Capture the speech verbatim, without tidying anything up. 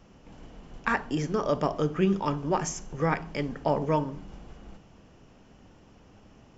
Art is not about agreeing on what's right and or wrong